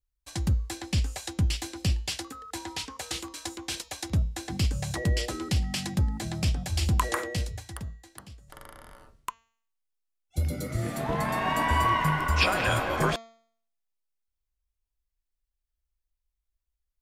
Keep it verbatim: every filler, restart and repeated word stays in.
China.